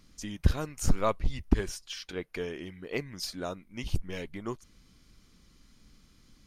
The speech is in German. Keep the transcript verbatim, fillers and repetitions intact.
die Transrapid-Teststrecke im Emsland nicht mehr genutzt.